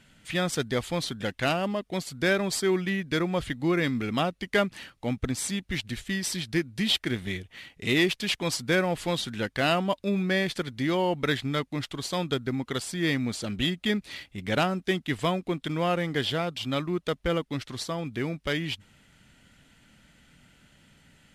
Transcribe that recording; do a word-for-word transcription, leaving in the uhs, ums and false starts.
Fiança de Afonso Dhlakama consideram o seu líder uma figura emblemática com princípios difíceis de descrever. Estes consideram Afonso Dhlakama um mestre de obras na construção da democracia em Moçambique e garantem que vão continuar engajados na luta pela construção de um país